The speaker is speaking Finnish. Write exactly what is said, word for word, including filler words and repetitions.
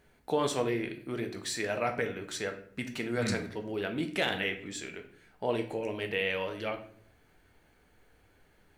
konsoliyrityksiä, räpellyksiä pitkin yhdeksänkymmentäluvun ja mikään ei pysynyt. Oli kolme D ja